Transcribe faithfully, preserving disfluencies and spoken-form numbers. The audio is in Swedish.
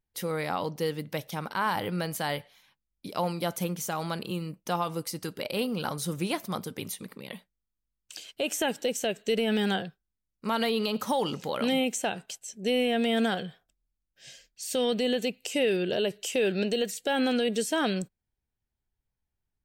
Victoria och David Beckham är. Men så här, om jag tänker så här, om man inte har vuxit upp i England så vet man typ inte så mycket mer. Exakt, exakt, det är det jag menar. Man har ju ingen koll på dem. Nej, exakt, det är det jag menar. Så det är lite kul, eller kul, men det är lite spännande och intressant.